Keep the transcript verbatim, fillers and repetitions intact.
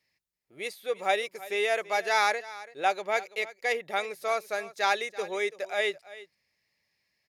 विश्व भरिक शेयर बजार लगभग एकहि ढङ्गसँ सञ्चालित होइत अछि।